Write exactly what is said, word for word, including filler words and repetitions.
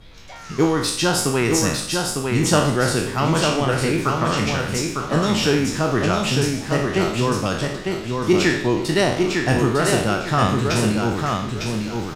It works just the way it sounds. Just the way you tell Progressive how much you want to pay for car insurance, and they'll show you coverage options that fit your budget. Get your quote today at progressive dot com to join the over.